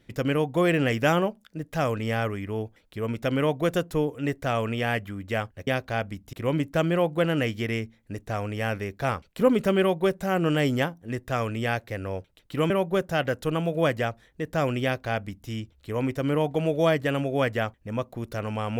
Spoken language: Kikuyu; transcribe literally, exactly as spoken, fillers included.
Kilomita mĩrongo ĩrĩ na ithano nĩ taũni ya Ruiru, kilomita mĩrongo ĩtatũ nĩ taũni ya Juja na ya Kabiti, kilomita mĩrongo ĩna na igĩrĩ nĩ taũni ya Thika, kilomita mĩrongo ĩtano na inya nĩ taũni ya Keno, kilomita mĩrongo ĩtandatũ na mũgwanja nĩ taũni ya Kabiti, kilomita mĩrongo mũgwanja na mũgwanja nĩ makutano ma